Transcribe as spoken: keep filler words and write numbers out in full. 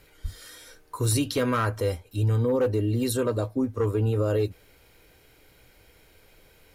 Così chiamate in onore dell'isola da cui proveniva Re.